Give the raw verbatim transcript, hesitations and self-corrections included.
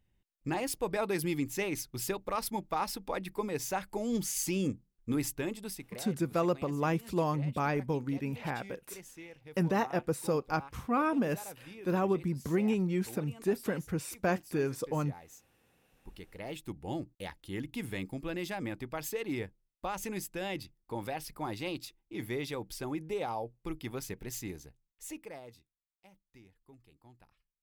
Na Expobel dois mil e vinte e seis, o seu próximo passo pode começar com um sim. No stand do Sicredi, to develop a lifelong Bible reading habit. In that episode, I promised that I would be bringing you some different perspectives on... Porque crédito bom é aquele que vem com planejamento e parceria. Passe no stand, converse com a gente e veja a opção ideal para o que você precisa. Sicredi é ter com quem contar.